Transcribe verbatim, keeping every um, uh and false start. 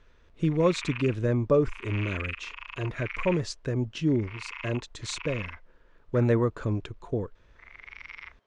He was to give them both in marriage, and had promised them jewels and to spare, when they were come to court.